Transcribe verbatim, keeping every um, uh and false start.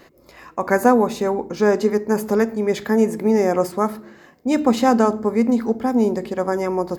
Okazało się, że dziewiętnastoletni mieszkaniec gminy Jarosław nie posiada odpowiednich uprawnień do kierowania motocykletem.